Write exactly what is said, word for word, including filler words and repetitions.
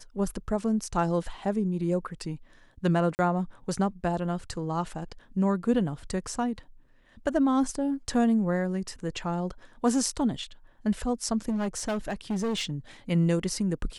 was the prevalent style of heavy mediocrity. The melodrama was not bad enough to laugh at, nor good enough to excite. But the master, turning warily to the child, was astonished, and felt something like self-accusation in noticing the peculiar